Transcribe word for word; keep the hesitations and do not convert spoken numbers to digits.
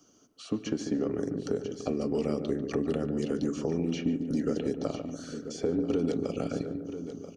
Successivamente ha lavorato in programmi radiofonici di varietà, sempre della Rai.